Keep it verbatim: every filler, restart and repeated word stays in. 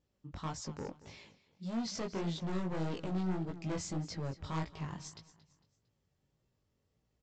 Impossible. You said there's no way anyone would listen to a podcast.